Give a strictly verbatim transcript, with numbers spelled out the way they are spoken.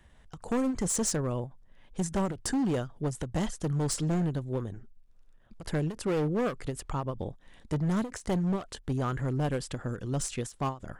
According to Cicero, his daughter Tullia was the best and most learned of women, but her literary work, it is probable, did not extend much beyond her letters to her illustrious father.